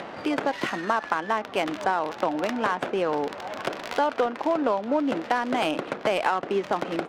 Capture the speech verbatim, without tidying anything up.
ที่สถัมมาปาลาแก่นเจ้าตรงเว้งลาเซียวเจ้าโดนโค่หลงมู่หนิงต้านไหนแต่เอาปีสองหิง